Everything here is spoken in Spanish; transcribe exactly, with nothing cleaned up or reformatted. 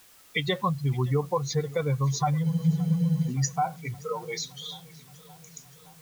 Ella contribuyó por cerca de dos años a la revista "El Progreso".